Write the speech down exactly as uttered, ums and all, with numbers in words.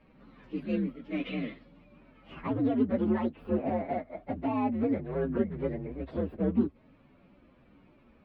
His name is the Black Hand. I think everybody likes a, a, a bad villain or a good villain, as the case may be.